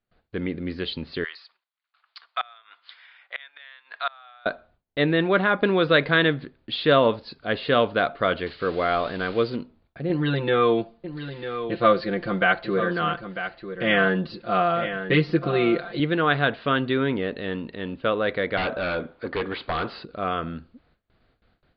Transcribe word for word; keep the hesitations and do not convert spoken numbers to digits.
the Meet the Musicians series. And then what happened was I kind of shelved, I shelved that project for a while, and I wasn't, I didn't really know, didn't really know if I was going to come back to it or not. Come back to it or and, uh, and basically, uh, even though I had fun doing it and, and felt like I got a, a good response, um,